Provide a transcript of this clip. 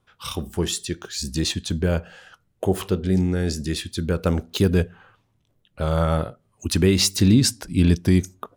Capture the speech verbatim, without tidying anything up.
хвостик, здесь у тебя кофта длинная, здесь у тебя там кеды. А у тебя есть стилист или ты